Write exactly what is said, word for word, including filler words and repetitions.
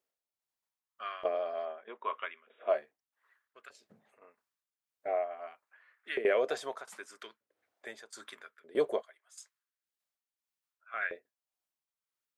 ああ、よくわかります。はい。私、うん、ああ、いやいや、私もかつてずっと電車通勤だったんで、よくわかります。はい。